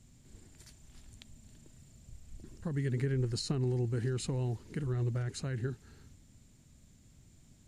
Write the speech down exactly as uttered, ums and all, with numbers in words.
Probably going to get into the sun a little bit here, so I'll get around the back side here.